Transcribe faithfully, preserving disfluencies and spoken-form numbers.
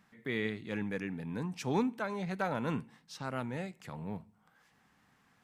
백 배의 열매를 맺는 좋은 땅에 해당하는 사람의 경우